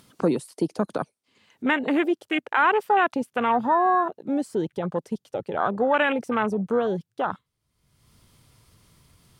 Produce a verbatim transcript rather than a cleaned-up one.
på just TikTok då. Men hur viktigt är det för artisterna att ha musiken på TikTok idag? Går det liksom ens att breaka?